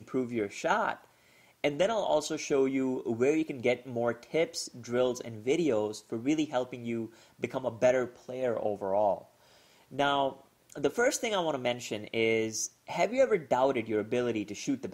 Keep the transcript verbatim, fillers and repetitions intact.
improve your shot. And then I'll also show you where you can get more tips, drills, and videos for really helping you become a better player overall. Now, the first thing I want to mention is, have you ever doubted your ability to shoot the